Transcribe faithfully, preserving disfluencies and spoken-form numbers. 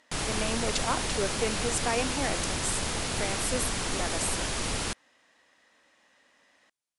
the name which ought to have been his by inheritance, Francis Levison.